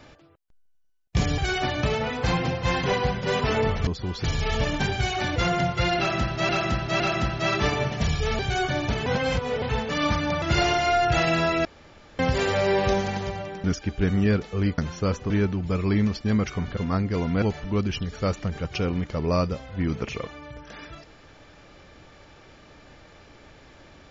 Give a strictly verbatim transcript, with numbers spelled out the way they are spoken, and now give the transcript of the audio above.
نصوص Kineski premijer Li Qiang sastao srijedu u Berlinu s njemačkom kancelarkom Angelom Merkel godišnjeg sastanka čelnika vlada dviju država.